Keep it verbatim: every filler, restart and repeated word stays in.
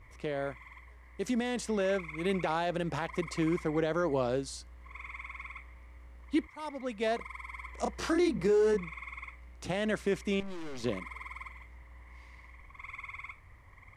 care. If you managed to live, you didn't die of an impacted tooth or whatever it was, you probably get a pretty good ten or fifteen years in.